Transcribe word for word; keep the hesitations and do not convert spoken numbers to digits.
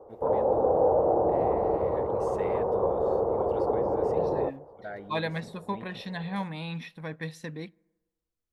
comendo é, insetos e outras coisas assim. Pois é. Pra Olha, mas se eles tu for pra China realmente, tu vai perceber